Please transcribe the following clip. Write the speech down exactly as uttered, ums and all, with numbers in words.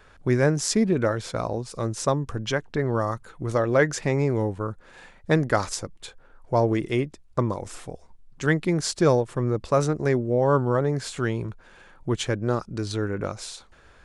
We then seated ourselves on some projecting rock with our legs hanging over and gossiped while we ate a mouthful, drinking still from the pleasantly warm running stream which had not deserted us.